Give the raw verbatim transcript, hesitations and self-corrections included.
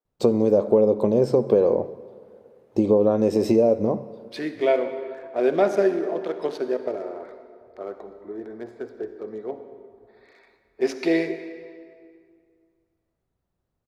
Estoy muy de acuerdo con eso, pero digo, la necesidad, ¿no? Sí, claro. Además hay otra cosa ya para, para concluir en este aspecto, amigo, es que